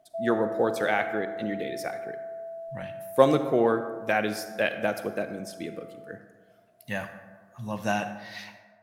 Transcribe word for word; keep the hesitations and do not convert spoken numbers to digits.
your reports are accurate and your data is accurate. Right. From the core, that is that that's what that means to be a bookkeeper. Yeah, I love that.